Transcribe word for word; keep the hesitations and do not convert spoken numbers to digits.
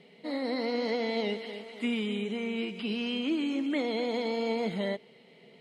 तीरगी में है।